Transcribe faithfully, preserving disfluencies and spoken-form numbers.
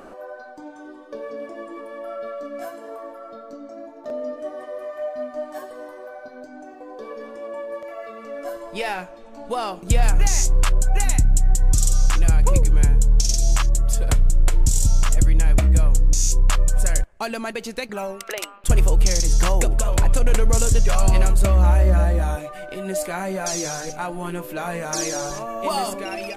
Yeah, whoa, yeah. Nah, I kick it, man. Every night we go. Sir, all of my bitches they glow. twenty-four karat is gold. Go, go. I told her to roll up the dough. And I'm so high, high, high. In the sky, high, high. I wanna fly, high, high. In the sky,